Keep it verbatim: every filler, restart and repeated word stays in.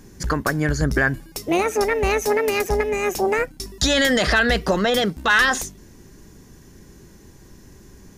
mis compañeros en plan: ¿Me das una, me das una, me das una, me das una? ¿Quieren dejarme comer en paz?